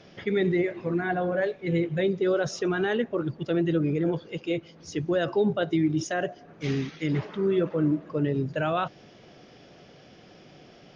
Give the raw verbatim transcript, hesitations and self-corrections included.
régimen de jornada laboral es de veinte horas semanales, porque justamente lo que queremos es que se pueda compatibilizar el, el estudio con, con el trabajo.